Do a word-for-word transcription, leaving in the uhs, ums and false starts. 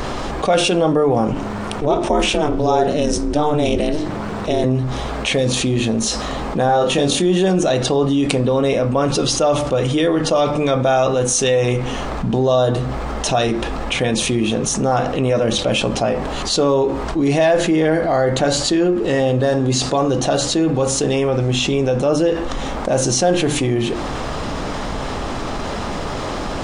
Question number one. What portion of blood is donated in transfusions? Now, transfusions, I told you you can donate a bunch of stuff, but here we're talking about, let's say, blood type transfusions, not any other special type. So we have here our test tube, and then we spun the test tube. What's the name of the machine that does it? That's a centrifuge.